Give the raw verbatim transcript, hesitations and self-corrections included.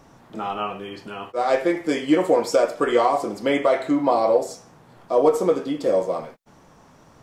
No, not on these, no. I think the uniform set's pretty awesome. It's made by Coup Models. Uh, what's some of the details on it?